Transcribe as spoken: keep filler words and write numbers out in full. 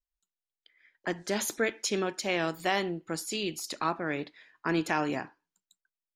A desperate Timoteo then proceeds to operate on Italia.